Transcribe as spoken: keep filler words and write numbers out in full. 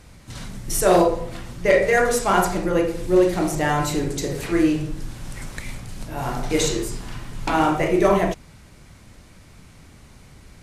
So their, their response can really, really comes down to, to three uh, issues. Um, that you don't have